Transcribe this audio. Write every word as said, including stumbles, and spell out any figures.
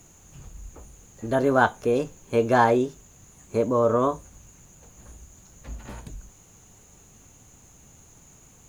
dari wake hegai heboro